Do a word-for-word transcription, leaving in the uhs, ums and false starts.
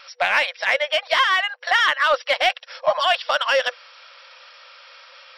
bereits einen genialen Plan ausgeheckt, um euch von eurem